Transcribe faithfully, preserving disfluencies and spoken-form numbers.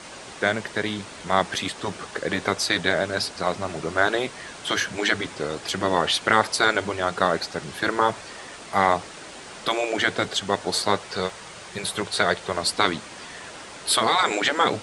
ten, který má přístup k editaci D N S záznamu domény, což může být třeba váš správce nebo nějaká externí firma, a tomu můžete třeba poslat instrukce, ať to nastaví. Co ale můžeme